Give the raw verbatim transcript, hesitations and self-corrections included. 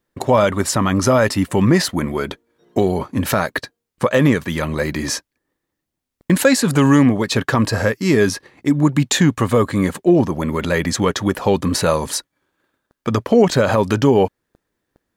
inquired with some anxiety for Miss Winwood, or, in fact, for any of the young ladies. In face of the rumour which had come to her ears, it would be too provoking if all the Winwood ladies were to withhold themselves. But the porter held the door,